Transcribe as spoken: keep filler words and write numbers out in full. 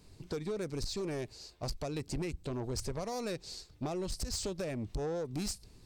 Ulteriore pressione a Spalletti mettono queste parole, ma allo stesso tempo, visto